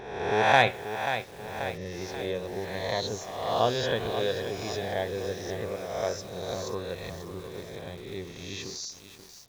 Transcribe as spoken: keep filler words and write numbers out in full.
Right, right, right. This way of the hatches. Always try to clear the keys and hatches that is never caused issues.